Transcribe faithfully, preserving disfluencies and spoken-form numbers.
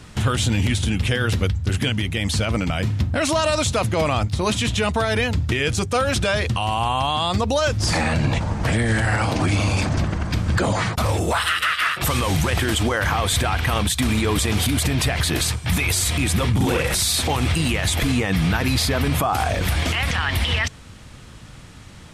person in Houston who cares, but there's going to be a game seven tonight. There's a lot of other stuff going on, so let's just jump right in. It's a Thursday on The Blitz. And here we go. Oh, from the Renters Warehouse dot com studios in Houston, Texas, this is The Blitz on E S P N ninety-seven point five. And on E S P N.